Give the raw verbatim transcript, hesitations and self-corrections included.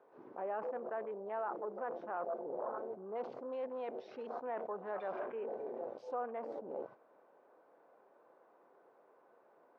A já jsem tady měla od začátku nesmírně přísné požadavky, co nesmí.